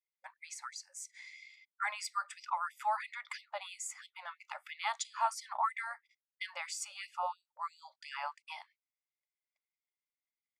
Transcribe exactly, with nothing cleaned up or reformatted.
and resources. Bernie's worked with over four hundred companies, helping them get their financial house in order and their C F O role dialed in.